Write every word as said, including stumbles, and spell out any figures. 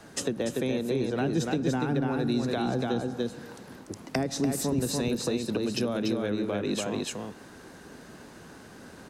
that that fan is. And I just think that I'm one of these guys that's actually from the same place that the majority of everybody is from.